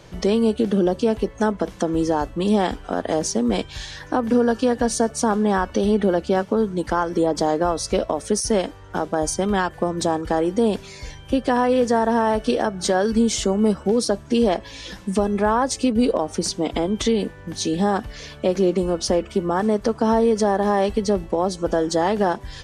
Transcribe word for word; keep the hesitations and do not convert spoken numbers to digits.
देंगे कि ढोलकिया कितना बदतमीज आदमी है। और ऐसे में अब ढोलकिया का सच सामने आते ही ढोलकिया को निकाल दिया जाएगा उसके ऑफिस से। अब ऐसे में आपको हम जानकारी दें कि कहा यह जा रहा है कि अब जल्द ही शो में हो सकती है वनराज की भी ऑफिस में एंट्री। जी हाँ, एक लीडिंग वेबसाइट की माने तो कहा यह जा रहा है कि जब बॉस बदल जाएगा